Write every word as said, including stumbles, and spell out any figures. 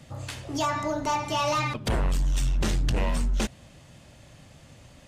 Ya punta hacia la